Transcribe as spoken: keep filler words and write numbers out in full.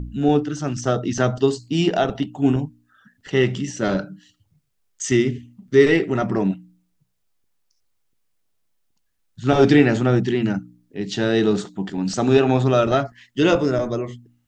Moltres, Ansat y Zapdos y Articuno G X, ah, sí, de una promo. Es una vitrina, es una vitrina hecha de los Pokémon. Está muy hermoso, la verdad. Yo le voy a poner más valor.